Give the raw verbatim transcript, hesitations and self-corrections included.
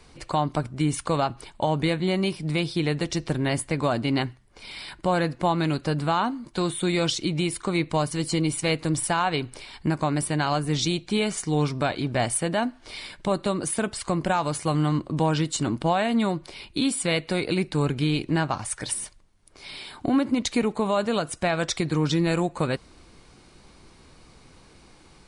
kompakt diskova, objavljenih dve hiljade četrnaeste. godine. Pored pomenuta dva, tu su još i diskovi posvećeni Svetom Savi, na kome se nalaze žitije, služba i beseda, potom srpskom pravoslavnom božićnom pojanju i svetoj liturgiji na Vaskrs. Umetnički rukovodilac pevačke družine Rukove